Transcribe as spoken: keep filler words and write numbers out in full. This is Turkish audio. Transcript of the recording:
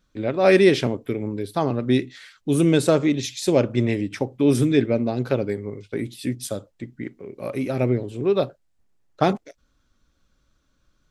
İleride ayrı yaşamak durumundayız. Tamam, bir uzun mesafe ilişkisi var bir nevi. Çok da uzun değil. Ben de Ankara'dayım sonuçta. iki üç saatlik bir araba yolculuğu da. Kanka